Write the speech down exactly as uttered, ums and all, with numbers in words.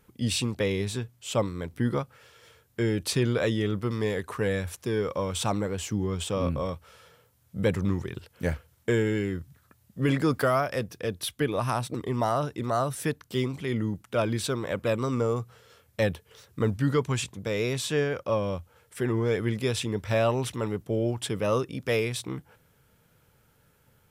i sin base, som man bygger, øh, til at hjælpe med at crafte og samle ressourcer mm. og hvad du nu vil. Ja. Øh, hvilket gør, at, at spillet har sådan en meget, en meget fedt gameplay loop, der ligesom er blandet med, at man bygger på sin base og finder ud af, hvilke af sine paddles man vil bruge til hvad i basen.